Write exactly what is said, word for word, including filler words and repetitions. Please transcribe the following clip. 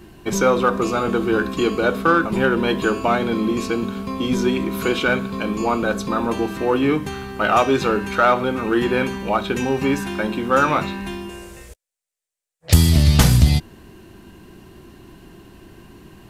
A sales representative here at Kia Bedford. I'm here to make your buying and leasing easy, efficient, and one that's memorable for you. My hobbies are traveling, reading, watching movies. Thank you very much.